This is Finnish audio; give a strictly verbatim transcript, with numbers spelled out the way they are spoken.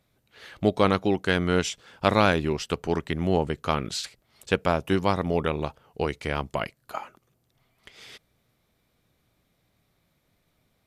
Mukana kulkee myös raejuustopurkin muovikansi. Se päätyy varmuudella oikeaan paikkaan.